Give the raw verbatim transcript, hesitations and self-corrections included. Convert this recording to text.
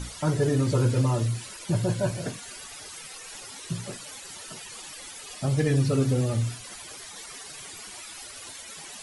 Anche lì non sarebbe male. Anche lì non sarebbe male.